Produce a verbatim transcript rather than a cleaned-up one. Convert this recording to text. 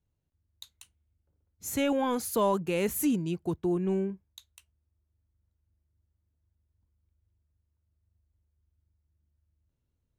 Ṣé wọ́n ń sọ Gẹ̀ẹ́sì ní Cotonou?